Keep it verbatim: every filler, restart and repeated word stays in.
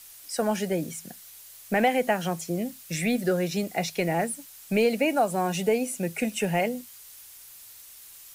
sur mon judaïsme. Ma mère est argentine, juive d'origine ashkénaze, mais élevée dans un judaïsme culturel